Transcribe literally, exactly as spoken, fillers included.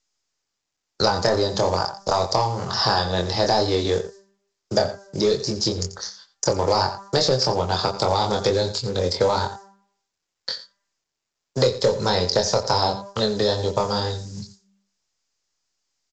หลังจากเรียนจบอะเราต้องหาเงินให้ได้เยอะๆแบบเยอะจริงๆสมมติว่าไม่เชิงสมมตินะครับแต่ว่ามันเป็นเรื่องจริงเลยที่ว่าเด็กจบใหม่จะสตาร์ทเงินเดือนอยู่ประมาณ